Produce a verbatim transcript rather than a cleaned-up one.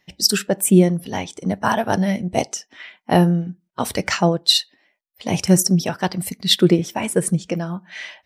Vielleicht bist du spazieren, vielleicht in der Badewanne, im Bett, ähm, auf der Couch. Vielleicht hörst du mich auch gerade im Fitnessstudio, ich weiß es nicht genau.